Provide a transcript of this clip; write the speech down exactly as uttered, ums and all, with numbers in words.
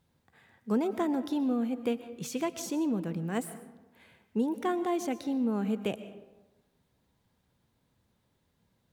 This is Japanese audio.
ごねんかんの勤務を経て石垣市に戻ります。民間会社勤務を経て